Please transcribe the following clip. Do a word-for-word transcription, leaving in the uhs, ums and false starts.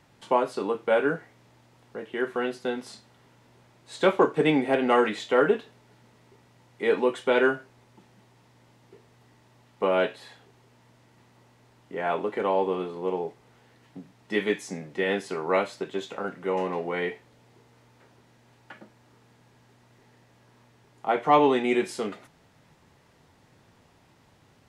spots that look better. Right here, for instance, stuff where pitting hadn't already started, it looks better. But yeah, look at all those little divots and dents of rust that just aren't going away. I probably needed some